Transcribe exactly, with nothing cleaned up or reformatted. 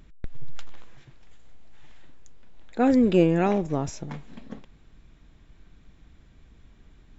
казнь генерала власова